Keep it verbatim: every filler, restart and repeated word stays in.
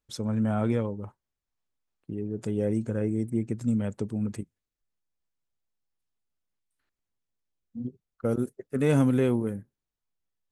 समझ में आ गया होगा कि ये जो तैयारी कराई गई थी ये कितनी महत्वपूर्ण थी। कल इतने हमले हुए,